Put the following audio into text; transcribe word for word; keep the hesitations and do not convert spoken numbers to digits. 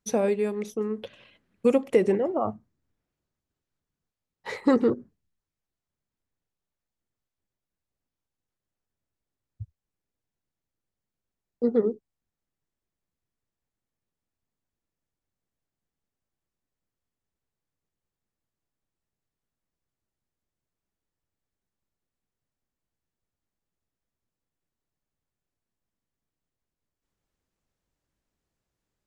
söylüyor musun? Grup dedin ama. Hı hı.